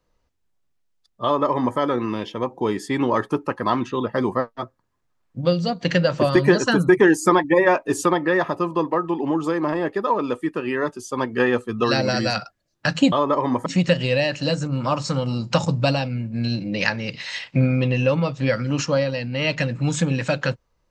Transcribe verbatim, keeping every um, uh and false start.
اه لا هم فعلا شباب كويسين، وارتيتا كان عامل شغل حلو فعلا. بالظبط كده، تفتكر فمثلا تفتكر السنه الجايه السنه الجايه هتفضل برضو الامور زي ما هي كده، ولا في تغييرات السنه الجايه في الدوري لا لا الانجليزي؟ لا، اكيد اه لا هم فعلا. في تغييرات. لازم ارسنال تاخد بالها من ال- يعني من اللي هم بيعملوه شويه، لان هي كانت الموسم اللي فات